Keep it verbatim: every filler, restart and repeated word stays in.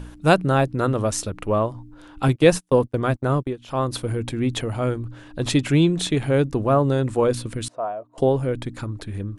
That night none of us slept well. Our guest thought there might now be a chance for her to reach her home, and she dreamed she heard the well-known voice of her sire call her to come to him.